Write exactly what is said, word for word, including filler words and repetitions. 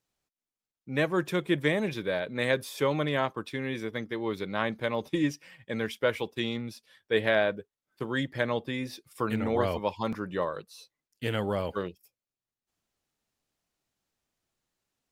never took advantage of that. And they had so many opportunities. I think there was a nine penalties in their special teams. They had three penalties for in north of one hundred yards. In a row. Earth.